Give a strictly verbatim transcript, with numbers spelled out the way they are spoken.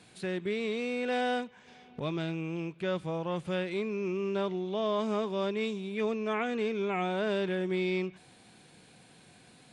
سبيلا ومن كفر فإن الله غني عن العالمين.